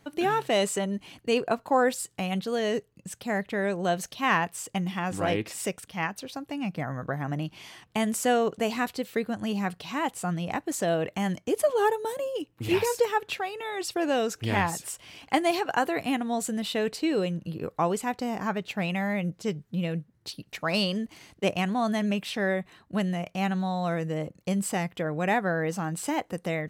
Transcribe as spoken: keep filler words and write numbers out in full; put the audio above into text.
of The Office. And they, of course, Angela's character loves cats and has right. like six cats or something. I can't remember how many. And so they have to frequently have cats on the episode. And it's a lot of money. Yes. You have to have trainers for those cats. Yes. And they have other animals in the show too. And you always have to have a trainer and to, you know, train the animal and then make sure when the animal or the insect or whatever is on set that they're